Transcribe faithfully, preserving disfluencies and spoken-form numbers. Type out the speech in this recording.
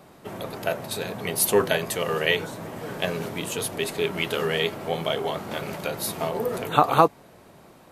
that I mean store that into an array, and we just basically read the array one by one, and that's how. how, how